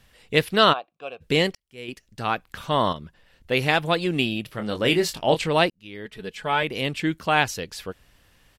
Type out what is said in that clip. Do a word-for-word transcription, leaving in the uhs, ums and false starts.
If not, go to bent gate dot com. They have what you need, from the latest ultralight gear to the tried and true classics for